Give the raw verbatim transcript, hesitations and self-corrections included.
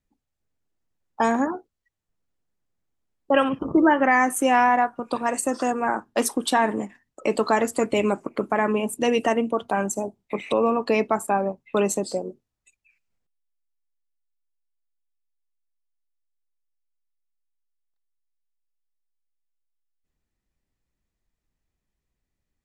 Ajá. Pero muchísimas gracias, Ara, por tocar este tema, escucharme, eh, tocar este tema, porque para mí es de vital importancia por todo lo que he pasado por ese tema.